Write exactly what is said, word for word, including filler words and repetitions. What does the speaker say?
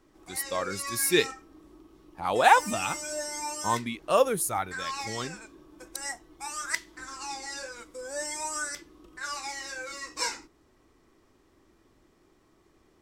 the starters to sit. However, on the other side of that coin,